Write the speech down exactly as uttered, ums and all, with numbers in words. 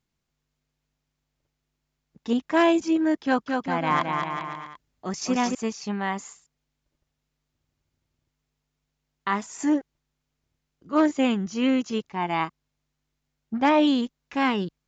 議会事務局からお知らせします。明日午前じゅうじからだいいっかい